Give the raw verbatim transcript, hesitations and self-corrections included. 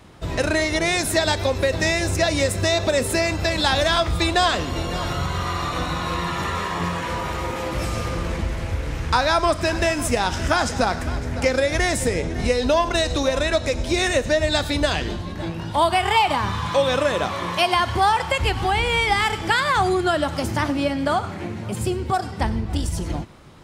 regrese a la competencia y esté presente en la gran final. Hagamos tendencia, hashtag, que regrese y el nombre de tu guerrero que quieres ver en la final. O guerrera. O guerrera. El aporte que puede dar cada uno de los que estás viendo es importantísimo.